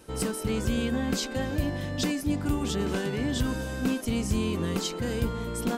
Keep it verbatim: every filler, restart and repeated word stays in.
Все с резиночкой, жизни кружево вяжу, нить резиночкой.